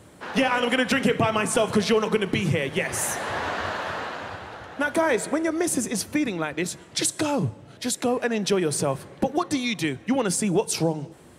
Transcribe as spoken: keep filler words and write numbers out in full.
Yeah, and I'm gonna drink it by myself because you're not gonna be here, yes. Now, guys, when your missus is feeling like this, just go. Just go and enjoy yourself. But what do you do? You wanna see what's wrong.